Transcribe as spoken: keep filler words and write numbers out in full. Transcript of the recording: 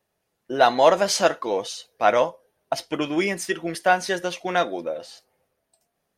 La mort de Cercós, però, es produí en circumstàncies desconegudes.